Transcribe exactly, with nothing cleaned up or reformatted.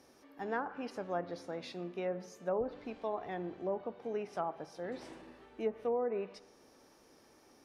And that piece of legislation gives those people and local police officers the authority to